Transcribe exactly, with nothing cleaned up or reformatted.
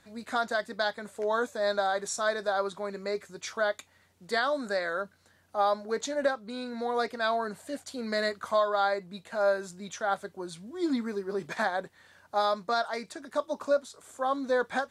we contacted back and forth, and uh, I decided that I was going to make the trek down there, um, which ended up being more like an hour and fifteen minute car ride because the traffic was really, really, really bad. Um, but I took a couple clips from their pet